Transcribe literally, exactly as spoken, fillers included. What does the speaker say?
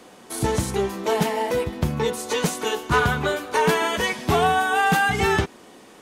Systematic, it's just that I'm an